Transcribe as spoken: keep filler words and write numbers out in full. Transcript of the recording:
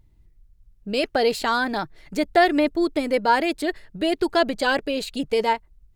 में परेशान आं जे धर्में भूतें दे बारे च बेतुका बिचार पेश कीते दा ऐ।